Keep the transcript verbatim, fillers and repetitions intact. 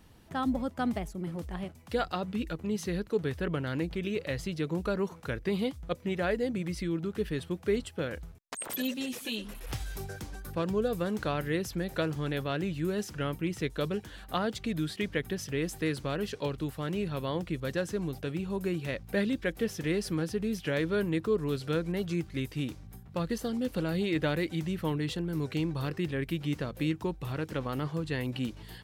काम बहुत कम पैसों में होता है। क्या आप भी अपनी सेहत को बेहतर बनाने के लिए ऐसी जगहों का रुख करते हैं? अपनी राय दें बीबीसी उर्दू के फेसबुक पेज पर। BBC formula one car race में कल होने वाली यूएस ग्रां प्री से कबल आज की दूसरी प्रैक्टिस रेस तेज बारिश और तूफानी हवाओं की वजह से मुलतवी हो गई है। पहली प्रैक्टिस रेस मर्सिडीज ड्राइवर निको रोजबर्ग ने जीत ली थी। पाकिस्तान में फलाही इदारे ईदी फाउंडेशन में मुकीम भारतीय लड़की गीता पीर को भारत रवाना हो जाएंगी।